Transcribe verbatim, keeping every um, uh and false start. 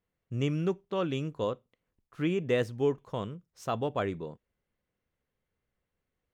নিম্নোক্ত লিংকত ট্ৰী ডেশ্ববৰ্ডখন চাব পাৰিব